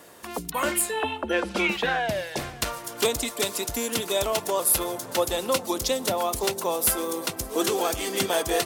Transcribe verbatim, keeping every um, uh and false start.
Let's go check. twenty twenty-three they rob us so, but they no go change our focus so. Oluwa give me my bed.